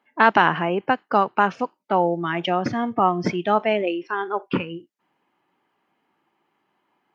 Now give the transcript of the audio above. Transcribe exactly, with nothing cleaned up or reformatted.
阿爸喺北角百福道買咗三磅士多啤梨返屋企